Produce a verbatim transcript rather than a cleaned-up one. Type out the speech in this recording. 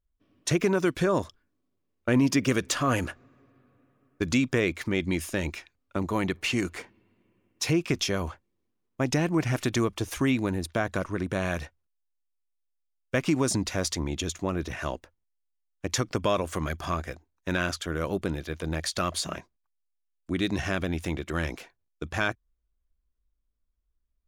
Take another pill. I need to give it time. The deep ache made me think, I'm going to puke. Take it, Joe. My dad would have to do up to three when his back got really bad. Becky wasn't testing me, just wanted to help. I took the bottle from my pocket and asked her to open it at the next stop sign. We didn't have anything to drink. The pack